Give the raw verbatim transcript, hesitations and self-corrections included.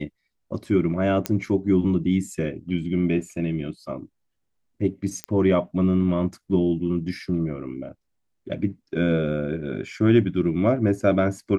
Atıyorum hayatın çok yolunda değilse, düzgün beslenemiyorsan, pek bir spor yapmanın mantıklı olduğunu düşünmüyorum ben. Ya bir e, şöyle bir durum var. Mesela ben spora